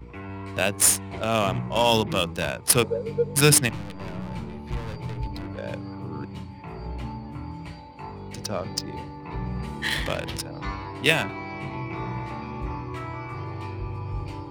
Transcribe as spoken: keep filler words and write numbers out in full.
That's oh, I'm all about that. So who's listening that to talk to you. But um, yeah.